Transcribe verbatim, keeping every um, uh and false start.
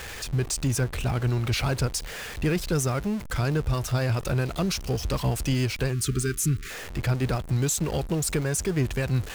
mit dieser Klage nun gescheitert. Die Richter sagen, keine Partei hat einen Anspruch darauf, die Stellen zu besetzen. Die Kandidaten müssen ordnungsgemäß gewählt werden.